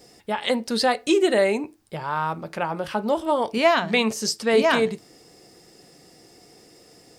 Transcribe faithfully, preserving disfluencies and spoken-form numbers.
Ja, en toen zei iedereen... Ja, maar Kramer gaat nog wel ja. minstens twee ja. keer... Die...